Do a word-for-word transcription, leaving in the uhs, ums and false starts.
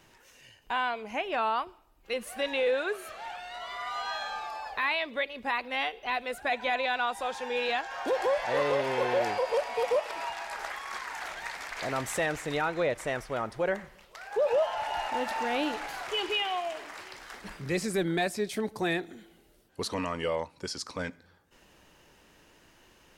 Um, hey, y'all. It's the news. I am Brittany Packnett at Miss Packyetti on all social media. Hey. And I'm Sam Sinyangwe at Sam Sway on Twitter. That's great. Pew, pew. This is a message from Clint. What's going on, y'all? This is Clint.